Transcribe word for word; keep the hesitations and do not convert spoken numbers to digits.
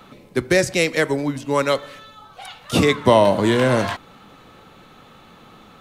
The best game ever when we was growing up, kickball, yeah.